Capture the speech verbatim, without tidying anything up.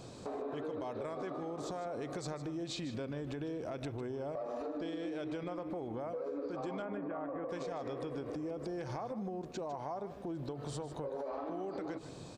एक बार्डरां ते फोर्स आ, एक साडी ये शहीद ने जिहड़े अज होए आ ते अज उन्हां दा भोग आ ते जिन्हां ने जाके उत्थे शहादत दित्ती आ ते हर मोर्चा हर कोई दुख सुख कोर्ट